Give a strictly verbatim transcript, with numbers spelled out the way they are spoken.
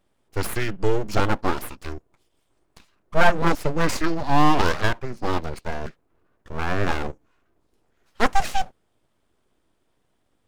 to see boobs and a prostitute. Clyde wants to wish you all a happy Father's Day. Right out. What the fuck?